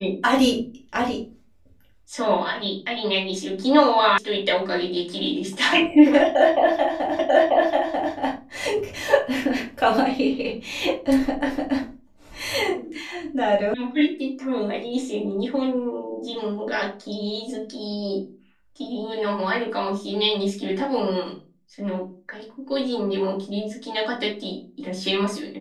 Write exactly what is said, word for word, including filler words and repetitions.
い。あり、あり。そう、あり、ありなんですよ。昨日はしといたおかげで綺麗でした。かわいい。なるほど。これって多分あれですよね。日本人がキリ好きっていうのもあるかもしれないんですけど、多分、その外国人でもキリ好きな方っていらっしゃいますよね。